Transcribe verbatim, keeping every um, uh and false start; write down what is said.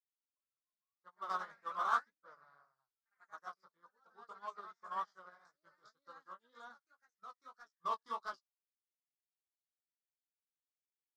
siamo veramente onorati per la ragazza che ho avuto modo di conoscere anche nel settore giovanile, Lotti Occasioni.